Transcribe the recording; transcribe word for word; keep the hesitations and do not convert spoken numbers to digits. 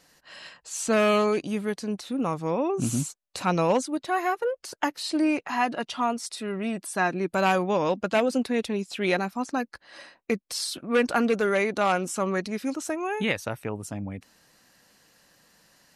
So you've written two novels, mm-hmm. Tunnels, which I haven't actually had a chance to read, sadly, but I will. But that was in twenty twenty-three, and I felt like it went under the radar in some way. Do you feel the same way? Yes, I feel the same way.